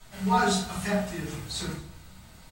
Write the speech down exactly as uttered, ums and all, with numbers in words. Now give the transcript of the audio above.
was effective, sort of